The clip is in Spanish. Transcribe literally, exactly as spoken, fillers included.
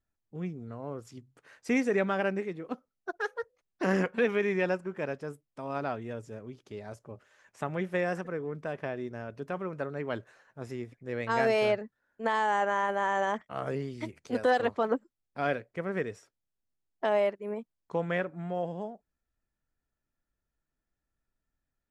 Uy, no, sí. Sí, sería más grande que yo. Preferiría las cucarachas toda la vida, o sea, uy, qué asco. Está muy fea esa pregunta, Karina. Yo te voy a preguntar una igual, así, de A venganza. ver, nada, nada, nada. Ay, qué No te asco. respondo. A ver, ¿qué prefieres? A ver, dime. ¿Comer mojo